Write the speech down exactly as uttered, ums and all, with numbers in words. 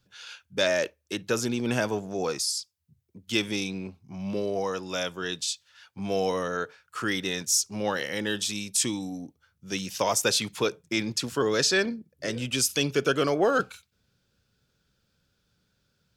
that it doesn't even have a voice, giving more leverage, more credence, more energy to the thoughts that you put into fruition, and you just think that they're going to work.